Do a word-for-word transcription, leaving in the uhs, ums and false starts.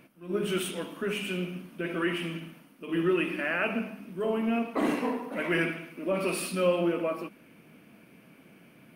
religious or Christian decoration that we really had growing up. Like we had, we had lots of snow, we had lots of